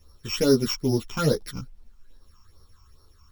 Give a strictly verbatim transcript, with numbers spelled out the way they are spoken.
to show the store's character.